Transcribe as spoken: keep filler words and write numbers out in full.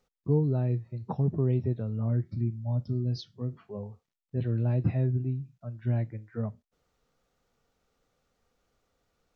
Go-Live incorporated a largely model-less workflow that relied heavily on drag and drop.